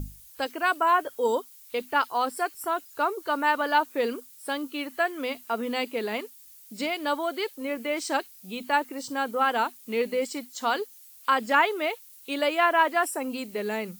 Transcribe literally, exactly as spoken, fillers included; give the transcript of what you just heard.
तकरा बाद ओ एकटा औसतसँ कम कमायवला फिल्म संकीर्तनमे अभिनय कयलनि जे नवोदित निर्देशक गीता कृष्णा द्वारा निर्देशित छल आ जाहिमे इलैयाराजा सङ्गीत देलनि।